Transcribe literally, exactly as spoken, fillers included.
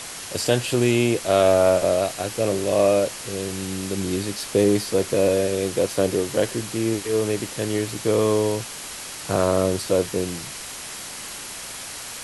Essentially, uh, I've done a lot in the music space. Like I got signed to a record deal maybe ten years ago. Um, so I've been